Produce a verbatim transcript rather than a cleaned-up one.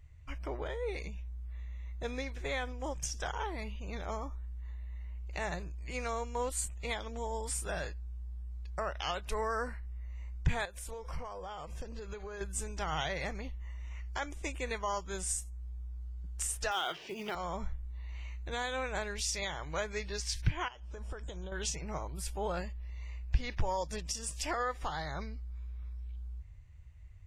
walk away and leave the animal to die, you know. And, you know, most animals that are outdoor pets will crawl off into the woods and die. I mean, I'm thinking of all this stuff, you know, and I don't understand why they just pack the freaking nursing homes full of people to just terrify them.